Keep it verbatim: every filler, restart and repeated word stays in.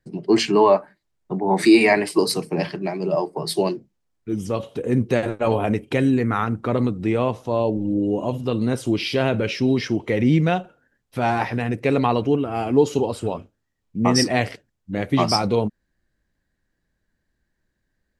ما تقولش اللي هو طب هو في ايه يعني في الاقصر في الاخر نعمله او في اسوان. بالظبط. انت لو هنتكلم عن كرم الضيافة وافضل ناس وشها بشوش وكريمة، فاحنا هنتكلم على طول آه، الاقصر واسوان من حصل. الاخر، ما فيش حصل. بعدهم.